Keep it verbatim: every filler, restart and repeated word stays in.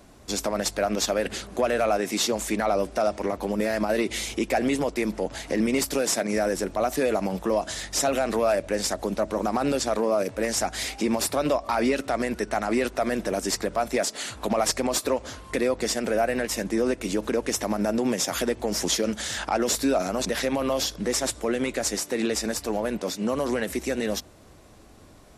Estaban esperando saber cuál era la decisión final adoptada por la Comunidad de Madrid y que al mismo tiempo el ministro de Sanidad desde el Palacio de la Moncloa salga en rueda de prensa, contraprogramando esa rueda de prensa y mostrando abiertamente, tan abiertamente las discrepancias como las que mostró, creo que es enredar en el sentido de que yo creo que está mandando un mensaje de confusión a los ciudadanos. Dejémonos de esas polémicas estériles en estos momentos, no nos benefician ni nos